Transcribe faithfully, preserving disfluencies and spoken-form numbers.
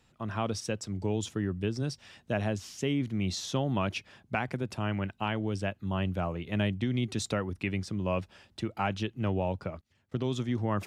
on how to set some goals for your business that has saved me so much back at the time when I was at Mindvalley. And I do need to start with giving some love to Ajit Nawalka. For those of you who aren't